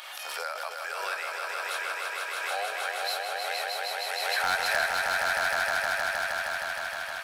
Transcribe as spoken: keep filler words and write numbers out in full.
ability to always contact